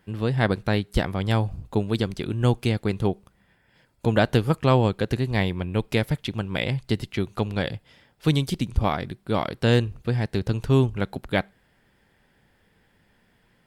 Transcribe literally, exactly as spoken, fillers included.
với hai bàn tay chạm vào nhau cùng với dòng chữ Nokia quen thuộc. Cũng đã từ rất lâu rồi, kể từ cái ngày mà Nokia phát triển mạnh mẽ trên thị trường công nghệ với những chiếc điện thoại được gọi tên với hai từ thân thương là cục gạch.